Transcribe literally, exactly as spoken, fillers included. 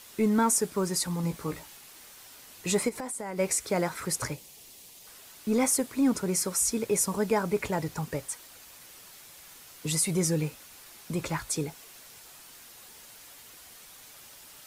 Une main se pose sur mon épaule. Je fais face à Alex qui a l'air frustré. Il a ce pli entre les sourcils et son regard d'éclat de tempête. « Je suis désolé », déclare-t-il.